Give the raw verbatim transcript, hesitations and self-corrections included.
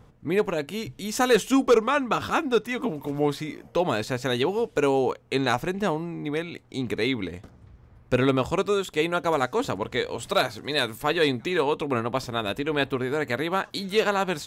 Miro por aquí y sale Superman bajando, tío. Como, como si... Toma, o sea, se la llevó, pero en la frente a un nivel increíble. Pero lo mejor de todo es que ahí no acaba la cosa. Porque, ostras, mira, fallo, hay un tiro, otro. Bueno, no pasa nada, tiro mi aturdidor aquí arriba. Y llega la,